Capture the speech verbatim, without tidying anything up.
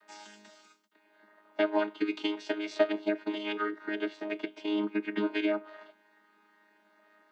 Hey everyone, Q B King seventy-seven here from the Android Creative Syndicate team, here to do a video.